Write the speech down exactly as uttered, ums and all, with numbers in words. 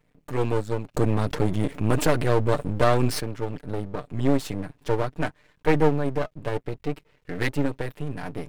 Chromosome ꯀꯨꯟꯃꯥꯊꯣꯏꯒꯤ ꯃꯆꯥꯛ ꯌꯥꯎꯕ down syndrome ꯂꯩꯕ ꯃꯤꯑꯣꯏꯁꯤꯡꯅ ꯆꯥꯎꯔꯥꯛꯅ ꯀꯩꯗꯧꯉꯩꯗ ꯗꯥꯏꯕꯦꯇꯤꯛ ꯔꯦꯇꯤꯅꯣꯄꯦꯊꯤ ꯅꯥꯗꯦ?